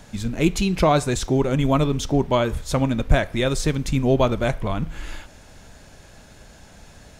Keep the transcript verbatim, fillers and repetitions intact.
He's in eighteen tries they scored, only one of them scored by someone in the pack. The other seventeen all by the back line.